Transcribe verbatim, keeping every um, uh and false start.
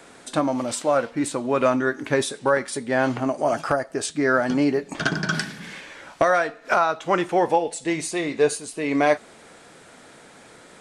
This time I'm going to slide a piece of wood under it in case it breaks again. I don't want to crack this gear. I need it. All right, uh, twenty-four volts D C. This is the Mac.